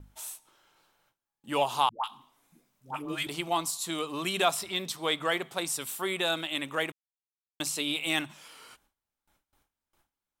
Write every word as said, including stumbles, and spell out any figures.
your heart. I believe he wants to lead us into a greater place of freedom and a greater intimacy. And